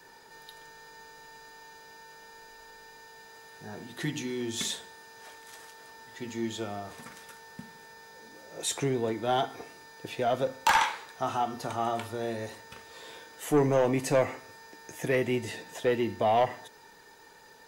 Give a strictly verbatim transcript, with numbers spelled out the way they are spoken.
Now you could use you could use a, a screw like that if you have it. I happen to have a four millimeter threaded threaded bar.